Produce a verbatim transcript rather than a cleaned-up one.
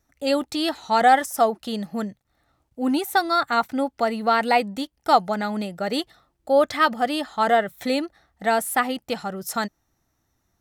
एउटी हरर शौकिन हुन्, उनीसँग आफ्नो परिवारलाई दिक्क बनाउने गरी कोठाभरि हरर फिल्म र साहित्यहरू छन्।